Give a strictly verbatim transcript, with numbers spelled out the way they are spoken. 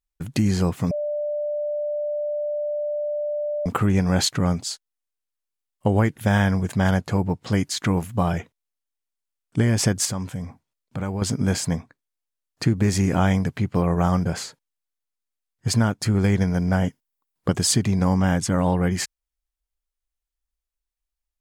of diesel from Korean restaurants. A white van with Manitoba plates drove by. Leah said something, but I wasn't listening, too busy eyeing the people around us. It's not too late in the night, but the city nomads are already